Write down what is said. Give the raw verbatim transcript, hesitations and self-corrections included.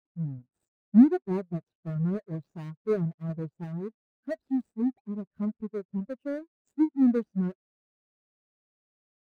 Hmm. Need a bed that's firmer or softer on either side? Helps you sleep at a comfortable temperature? Sleep Number Smart